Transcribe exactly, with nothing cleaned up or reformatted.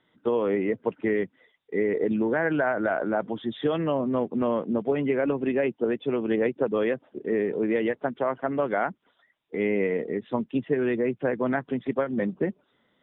todo, y es porque eh, el lugar, la, la, la posición no, no, no, no pueden llegar los brigadistas. De hecho, los brigadistas todavía eh, hoy día ya están trabajando acá. Eh, son quince brigadistas de CONAS principalmente,